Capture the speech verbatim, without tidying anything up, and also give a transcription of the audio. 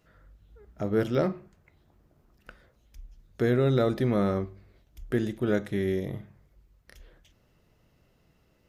a verla. Pero la última película que,